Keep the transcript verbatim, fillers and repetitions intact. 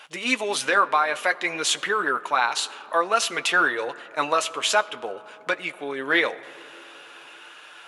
The evils thereby affecting the superior class are less material and less perceptible, but equally real.